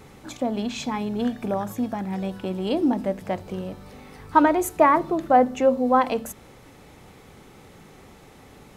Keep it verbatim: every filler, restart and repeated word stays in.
Naturally shiny glossy बनाने के लिए मदद करती है। हमारे स्कैल्प पर जो हुआ एक